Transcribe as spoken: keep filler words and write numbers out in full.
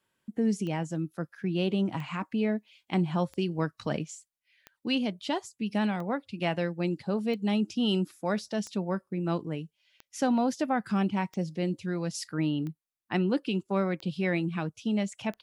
enthusiasm for creating a happier and healthy workplace. We had just begun our work together when COVID nineteen forced us to work remotely, so most of our contact has been through a screen. I'm looking forward to hearing how Tina's kept